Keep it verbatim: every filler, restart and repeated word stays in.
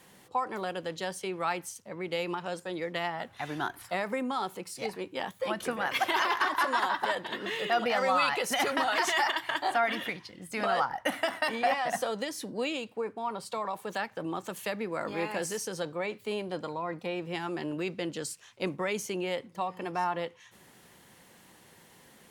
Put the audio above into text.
partner letter that Jesse writes every day, my husband, your dad. Every month. Every month, excuse yeah. me. Yeah, thank Once you. Once a month. Once a month. Yeah, That'll be a every lot. Every week is too much. It's already preaching. It's doing but, a lot. Yeah, so this week we want to start off with like the month of February yes. because this is a great theme that the Lord gave him, and we've been just embracing it, talking yes. about it.